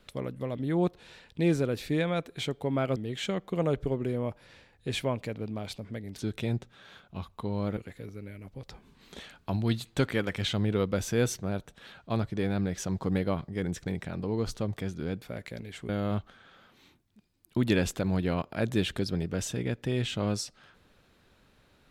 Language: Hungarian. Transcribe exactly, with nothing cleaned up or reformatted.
valahogy valami jót, nézel egy filmet, és akkor már az mégse akkora nagy probléma, és van kedved másnap megint szőként, akkor kezdeni a napot. Amúgy tök érdekes, amiről beszélsz, mert annak idején emlékszem, amikor még a Gerinc klinikán dolgoztam, kezdőed felkelni is úgy. Úgy éreztem, hogy a edzés közbeni beszélgetés az